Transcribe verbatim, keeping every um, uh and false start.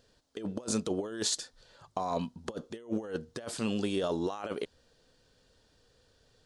it wasn't the worst, um, but there were definitely a lot of